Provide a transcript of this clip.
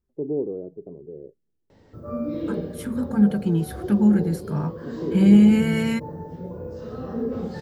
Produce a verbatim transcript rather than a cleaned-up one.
フットボールをやってたので。あ、小学校の時にソフトボールですか？へえ。